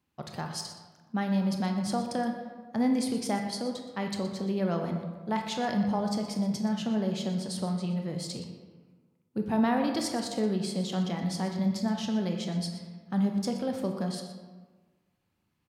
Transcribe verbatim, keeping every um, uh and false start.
podcast. My name is Megan Salter, and in this week's episode, I talk to Leah Owen, lecturer in Politics and International Relations at Swansea University. We primarily discussed her research on genocide and international relations and her particular focus